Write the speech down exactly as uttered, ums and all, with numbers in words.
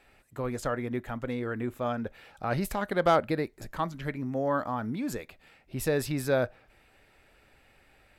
going and starting a new company or a new fund. Uh, he's talking about getting concentrating more on music. He says he's uh,